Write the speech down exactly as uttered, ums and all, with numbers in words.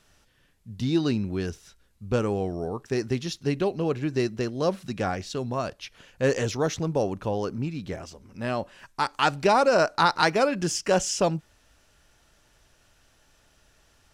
dealing with Beto O'Rourke. They they just they don't know what to do. They they love the guy so much, as Rush Limbaugh would call it, meatygasm. Now I, I've gotta I, I gotta discuss some.